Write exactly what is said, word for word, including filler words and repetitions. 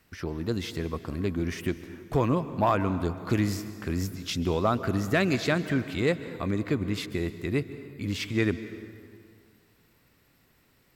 Çavuşoğlu'yla Dışişleri Bakanı'yla görüştük. Konu malumdu. Kriz, kriz içinde olan, krizden geçen Türkiye, Amerika Birleşik Devletleri ilişkileri.